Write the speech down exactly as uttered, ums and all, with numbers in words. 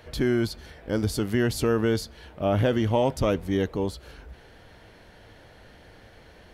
twos and the severe service uh, heavy haul type vehicles.